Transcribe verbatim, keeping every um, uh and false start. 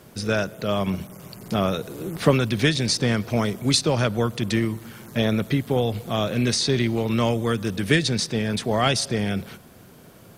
Is that um, uh, from the division standpoint, we still have work to do, and the people uh, in this city will know where the division stands, where I stand.